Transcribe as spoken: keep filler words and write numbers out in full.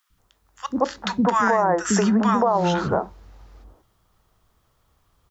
Вот тупая, ты заебала уже.